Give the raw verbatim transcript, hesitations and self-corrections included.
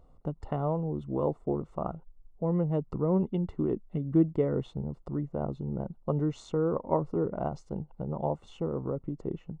The town was well fortified. Ormond had thrown into it a good garrison of three thousand men, under Sir Arthur Aston, an officer of reputation.